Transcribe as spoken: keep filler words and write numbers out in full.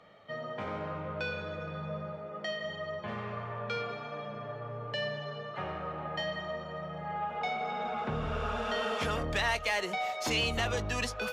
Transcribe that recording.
Come back at it. She ain't never do this before.